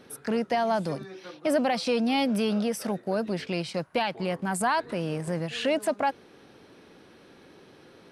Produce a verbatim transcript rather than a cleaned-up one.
Скрытая ладонь. Из обращения деньги с рукой вышли еще пять лет назад, и завершится процесс